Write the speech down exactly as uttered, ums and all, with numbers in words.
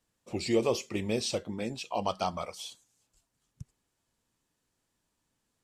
Fusió dels primers segments hometàmers.